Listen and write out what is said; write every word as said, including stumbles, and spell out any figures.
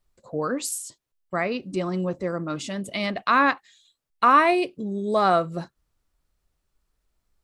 course, right? Dealing with their emotions. And I, I love